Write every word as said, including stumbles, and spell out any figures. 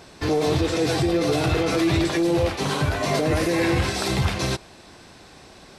Mohon